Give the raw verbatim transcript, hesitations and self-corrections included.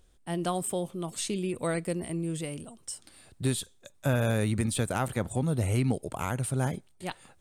En dan volgen nog Chili, Oregon en Nieuw-Zeeland. Dus uh, je bent in Zuid-Afrika begonnen, de Hemel op Aarde Vallei. Ja.